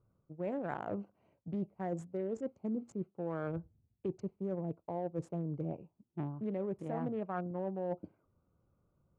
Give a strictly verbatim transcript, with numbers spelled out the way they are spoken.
aware of, because there is a tendency for it to feel like all the same day. Oh, you know, with so yeah. many of our normal